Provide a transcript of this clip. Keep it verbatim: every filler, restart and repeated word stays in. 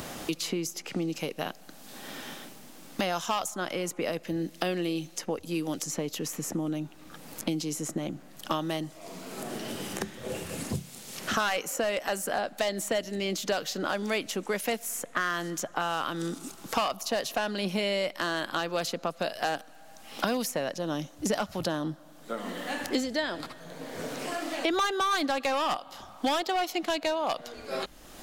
We choose to communicate that. May our hearts and our ears be open only to what you want to say to us this morning. In Jesus' name, amen. Hi, so as uh, Ben said in the introduction, I'm Rachel Griffiths, and uh, I'm part of the church family here, and I worship up at, uh, I always say that, don't I? Is it up or down? Down. Is it down? In my mind, I go up. Why do I think I go up?